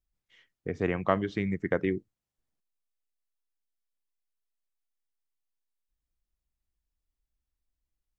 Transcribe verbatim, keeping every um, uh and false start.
Eh, sería un cambio significativo.